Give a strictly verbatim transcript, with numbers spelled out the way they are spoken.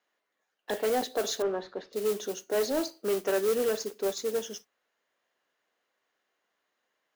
Aquelles persones que estiguin suspeses mentre duri la situació de suspensió.